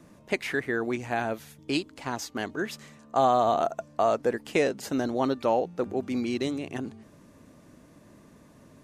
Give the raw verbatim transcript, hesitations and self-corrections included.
picture here, we have eight cast members uh, uh, that are kids, and then one adult that we'll be meeting. And